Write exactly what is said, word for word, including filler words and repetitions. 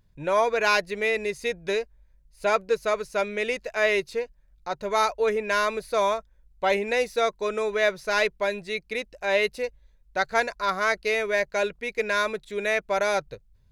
नव राज्यमे निषिद्ध शब्दसब सम्मिलित अछि अथवा ओहि नामसँ पहिनहिसँ कोनो व्यवसाय पञ्जीकृत अछि तखन अहाँकेँ वैकल्पिक नाम चुनय पड़त।